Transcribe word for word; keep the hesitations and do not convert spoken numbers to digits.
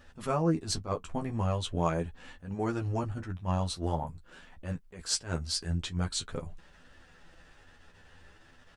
The valley is about twenty miles wide and more than one hundred miles long and extends into Mexico.